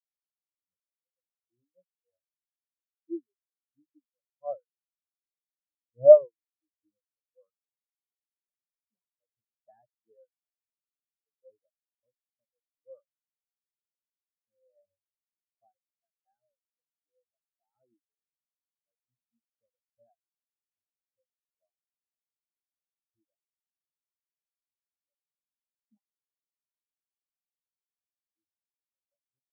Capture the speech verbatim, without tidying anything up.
No. That's where the way that most of us work and finding that balance of where that value is, like you keep set of steps to yourself to that.